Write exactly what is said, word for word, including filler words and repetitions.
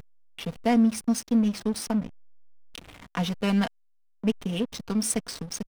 že v té místnosti nejsou sami. A že ten Mickey při tom sexu se